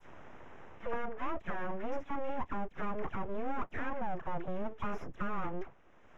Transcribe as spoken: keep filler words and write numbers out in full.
So what a recently opened a new Army body just found.